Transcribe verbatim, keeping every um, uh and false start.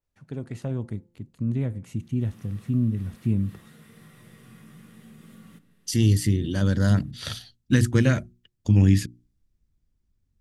Yo creo que es algo que, que tendría que existir hasta el fin de los tiempos. Sí, sí, la verdad, la escuela, como dice,